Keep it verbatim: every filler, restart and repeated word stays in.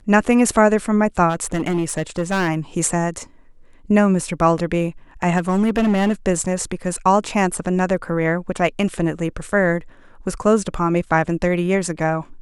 "Nothing is farther from my thoughts than any such design," he said. "No, Mister Balderby, I have only been a man of business because all chance of another career, which I infinitely preferred, was closed upon me five and thirty years ago.